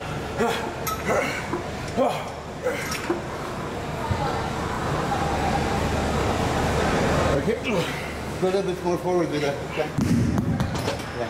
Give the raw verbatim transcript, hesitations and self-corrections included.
Okay. Go a little bit more forward with that. Okay. Yeah.